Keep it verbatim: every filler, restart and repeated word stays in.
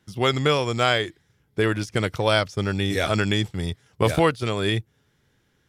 Because when in the middle of the night, they were just going to collapse underneath yeah. underneath me. But yeah. fortunately,